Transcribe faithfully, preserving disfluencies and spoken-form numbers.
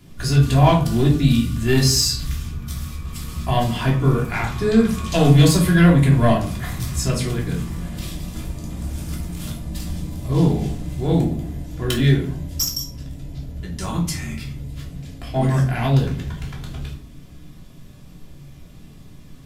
Because a dog would be this um, hyperactive. Oh, we also figured out we can run. So that's really good. Oh, whoa. Where are you? A dog tag. Palmer Allen.